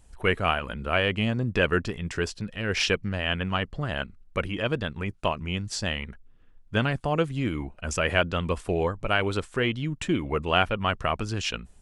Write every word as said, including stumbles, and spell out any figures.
Quake Island, I again endeavored to interest an airship man in my plan, but he evidently thought me insane. Then I thought of you, as I had done before, but I was afraid you too would laugh at my proposition.